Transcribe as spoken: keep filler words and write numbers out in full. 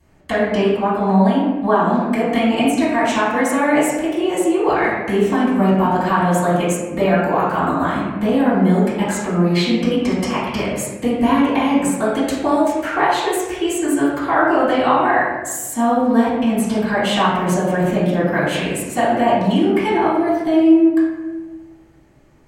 Third date guacamole? Well, good thing Instacart shoppers are as picky as you are. They find ripe avocados like it's their guac on the line. They are milk expiration date detectives. They bag eggs like the twelve precious pieces of cargo they are. So let Instacart shoppers overthink your groceries so that you can overthink